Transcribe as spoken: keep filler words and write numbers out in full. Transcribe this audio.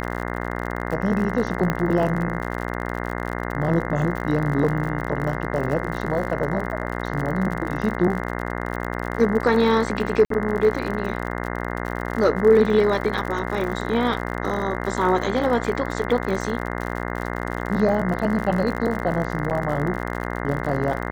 katanya di situ sekumpulan makhluk-makhluk yang belum pernah kita lihat itu semuanya katanya semuanya ngumpul di situ. Ya bukannya segitiga Bermuda itu ini ya nggak boleh dilewatin apa-apa ya, maksudnya uh, pesawat aja lewat situ kesedot ya sih. Iya makanya karena itu, karena semua makhluk yang kayak